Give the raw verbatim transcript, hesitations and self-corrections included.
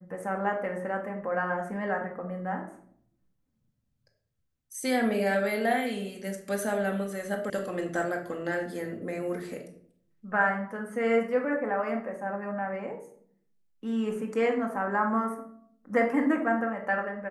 empezar la tercera temporada. ¿Sí me la recomiendas? Sí, amiga, vela y después hablamos de esa, pero comentarla con alguien, me urge. Va, entonces yo creo que la voy a empezar de una vez y si quieres nos hablamos, depende cuánto me tarde en